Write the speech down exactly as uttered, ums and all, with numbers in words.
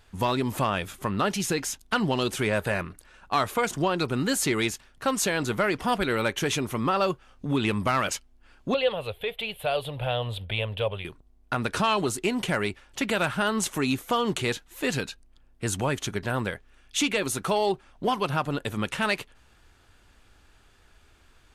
Volume five from ninety-six and one oh three F M. Our first wind-up in this series concerns a very popular electrician from Mallow, William Barrett. William has a fifty thousand pounds B M W, and the car was in Kerry to get a hands-free phone kit fitted. His wife took it down there. She gave us a call. What would happen if a mechanic